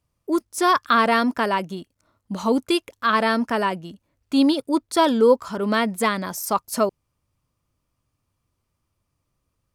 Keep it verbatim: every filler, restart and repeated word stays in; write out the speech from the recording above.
उच्च आरामका लागि, भौतिक आरामका लागि, तिमी उच्च लोकहरूमा जान सक्छौ।